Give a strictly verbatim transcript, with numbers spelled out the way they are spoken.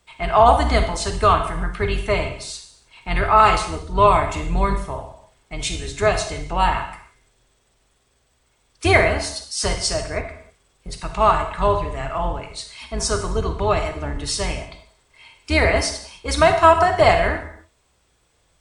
and all the dimples had gone from her pretty face, and her eyes looked large and mournful, and she was dressed in black. "Dearest," said Cedric. His papa had called her that always, and so the little boy had learned to say it. "Dearest, is my papa better?"